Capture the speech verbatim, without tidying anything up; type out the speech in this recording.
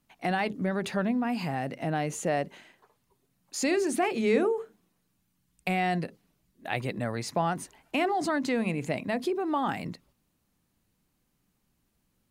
And I remember turning my head and I said, Suze, is that you? And I get no response. Animals aren't doing anything. Now, keep in mind,